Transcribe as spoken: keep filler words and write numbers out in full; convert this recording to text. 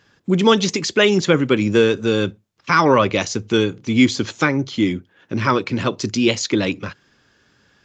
Would you mind just explaining to everybody the the power, I guess, of the the use of thank you and how it can help to de-escalate matters?